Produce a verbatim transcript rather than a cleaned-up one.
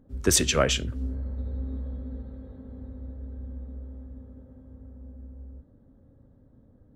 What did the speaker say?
the situation.